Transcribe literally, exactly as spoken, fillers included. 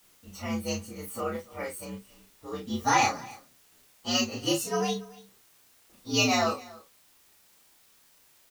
It turns into the sort of person who would be violent. And additionally, you know,